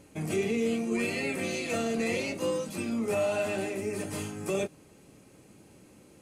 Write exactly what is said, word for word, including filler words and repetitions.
I'm getting weary, unable to ride, but